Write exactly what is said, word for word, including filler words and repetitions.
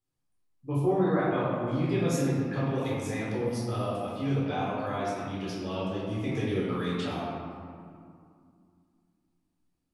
Before we wrap up, will you give us a couple of examples of a few of the battle cries that you just love, that you think they do a great job?